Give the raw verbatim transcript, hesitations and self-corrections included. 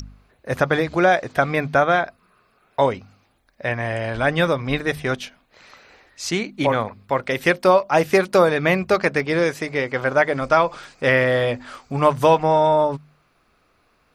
Esta película está ambientada hoy, en el año dos mil dieciocho. Sí y Por, no. Porque hay ciertos hay ciertos elementos que te quiero decir que, que es verdad que he notado eh, unos domos